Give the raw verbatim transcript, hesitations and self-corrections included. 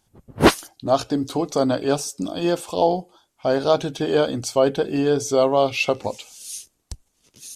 Nach dem Tod seiner ersten Ehefrau heiratete er in zweiter Ehe Sarah Shepherd.